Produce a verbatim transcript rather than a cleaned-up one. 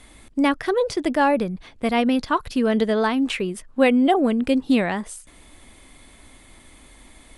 Now come into the garden, that I may talk to you under the lime trees, where no one can hear us."